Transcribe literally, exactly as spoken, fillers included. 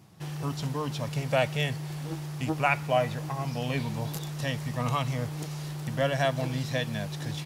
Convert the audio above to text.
Heard some birds, so I came back in. These black flies are unbelievable. I tell you, if you're gonna hunt here, you better have one of these head nets, because